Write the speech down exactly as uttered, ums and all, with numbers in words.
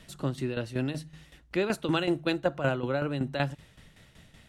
consideraciones que debes tomar en cuenta para lograr ventaja